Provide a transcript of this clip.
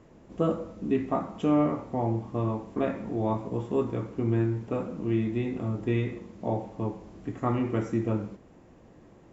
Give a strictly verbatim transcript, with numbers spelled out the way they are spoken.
third departure from her flat was also documented within a day of her becoming president